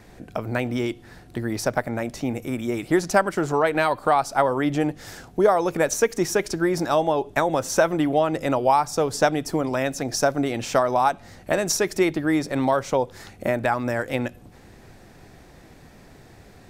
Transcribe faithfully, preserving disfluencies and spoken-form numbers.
of ninety-eight degrees set back in nineteen eighty-eight. Here's the temperatures for right now across our region. We are looking at sixty-six degrees in Elma, Elma seventy-one in Owasso, seventy-two in Lansing, seventy in Charlotte, and then sixty-eight degrees in Marshall and down there in